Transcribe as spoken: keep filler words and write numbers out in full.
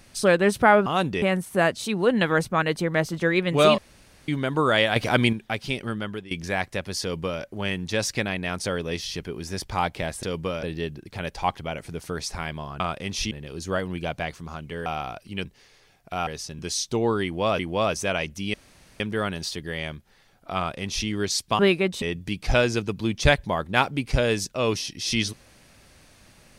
There's probably a chance that she wouldn't have responded to your message or even well, seen. You remember, right? I, I mean, I can't remember the exact episode, but when Jessica and I announced our relationship, it was this podcast. So, but I did kind of talked about it for the first time on, uh, and she, and it was right when we got back from Honduras. Uh, you know, uh, and the story was was that I D M'd her on Instagram, uh, and she responded because of the blue check mark, not because oh sh- she's